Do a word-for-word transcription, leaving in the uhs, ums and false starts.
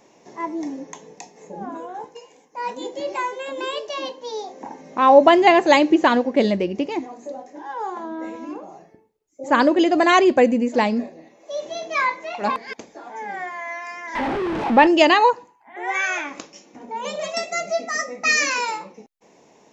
अभी नहीं। तो दीदी मैं नहीं देती। हाँ वो बन जाएगा स्लाइम, फिर सानू को खेलने देगी, ठीक है। सानू के लिए तो बना रही है पर दीदी स्लाइम। बन गया ना वो।